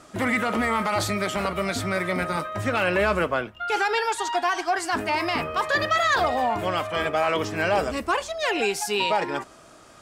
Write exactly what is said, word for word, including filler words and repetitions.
Οι Τούρκοι το τμήμα παρασύνδεσαν από το μεσημέρι και μετά. Φύγανε, λέει, αύριο πάλι. Και θα μείνουμε στο σκοτάδι χωρίς να φταίμε. Αυτό είναι παράλογο. Μόνο αυτό είναι παράλογο στην Ελλάδα. Θα υπάρχει μια λύση. Υπάρχει.